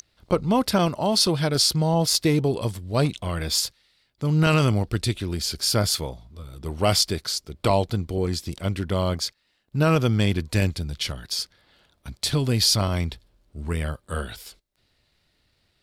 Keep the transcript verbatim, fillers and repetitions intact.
But Motown also had a small stable of white artists, though none of them were particularly successful. The, the Rustics, the Dalton Boys, the Underdogs, none of them made a dent in the charts until they signed Rare Earth.